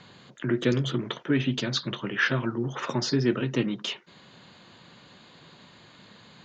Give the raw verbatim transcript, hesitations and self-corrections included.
Le canon se montre peu efficace contre les chars lourds français et britanniques.